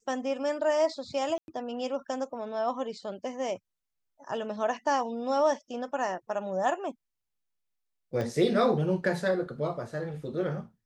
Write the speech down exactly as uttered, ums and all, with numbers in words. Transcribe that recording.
expandirme en redes sociales y también ir buscando como nuevos horizontes de, a lo mejor hasta un nuevo destino para, para mudarme. Pues sí, ¿no? Uno nunca sabe lo que pueda pasar en el futuro, ¿no?